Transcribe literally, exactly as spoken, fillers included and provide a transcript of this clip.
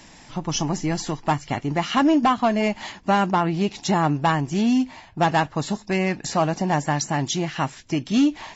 خب با شما زیاد صحبت کردیم به همین بهانه و برای یک جمع بندی و در پاسخ به سوالات نظرسنجی هفتگی